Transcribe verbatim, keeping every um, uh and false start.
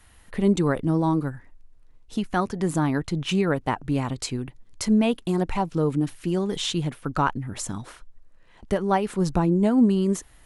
could endure it no longer. He felt a desire to jeer at that beatitude, to make Anna Pavlovna feel that she had forgotten herself, that life was by no means